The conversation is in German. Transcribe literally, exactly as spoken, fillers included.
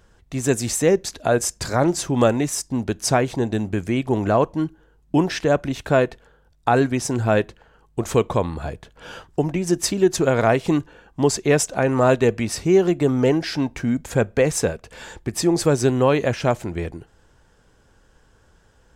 dieser sich selbst als Transhumanisten bezeichnenden Bewegung lauten Unsterblichkeit, Allwissenheit und Vollkommenheit. Um diese Ziele zu erreichen, muss erst einmal der bisherige Menschentyp verbessert bzw. neu erschaffen werden.